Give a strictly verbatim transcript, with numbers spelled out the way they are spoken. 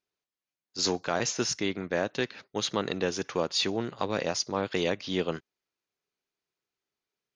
So geistesgegenwärtig muss man in der Situation aber erst mal reagieren.